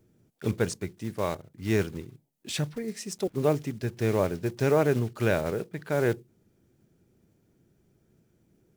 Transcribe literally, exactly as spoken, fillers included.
în perspectiva iernii. Și apoi există un alt tip de teroare, de teroare nucleară, pe care